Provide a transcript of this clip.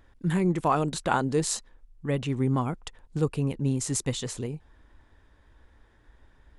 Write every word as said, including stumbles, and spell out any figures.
"Hanged if I understand this," Reggie remarked, looking at me suspiciously.